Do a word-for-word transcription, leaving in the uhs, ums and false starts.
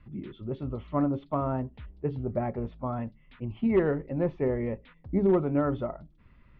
view. So this is the front of the spine, this is the back of the spine, and here in this area, these are where the nerves are.